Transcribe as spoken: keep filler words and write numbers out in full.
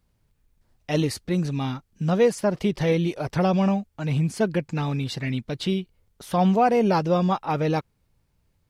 Alice સ્પ્રિંગ્સમાં નવેસરથી થયેલી અથડામણો અને હિંસક ઘટનાઓની શ્રેણી પછી સોમવારે લાદવામાં આવેલા